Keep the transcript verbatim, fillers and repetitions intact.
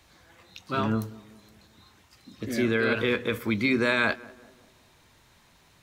Well, you know? It's yeah, either yeah. If, if we do that,